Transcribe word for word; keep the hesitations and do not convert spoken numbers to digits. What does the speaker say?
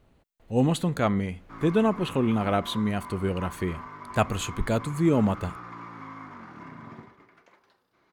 Όμως τον Καμί δεν τον απασχολεί να γράψει μια αυτοβιογραφία. Τα προσωπικά του βιώματα